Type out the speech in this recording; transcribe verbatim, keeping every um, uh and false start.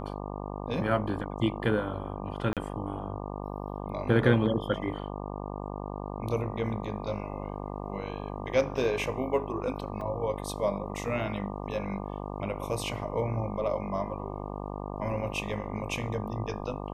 ايه. بيلعب بتكتيك كده مختلف لا وكده كده مدرب مدرب فشيخ. مدرب جامد جدا و- وبجد شابوه برضو الانتر ان هو كسب على برشلونة يعني يعني ما نبخسش حقهم. هم لا هم عملوا عملوا ماتش جامد، ماتشين جامدين جدا.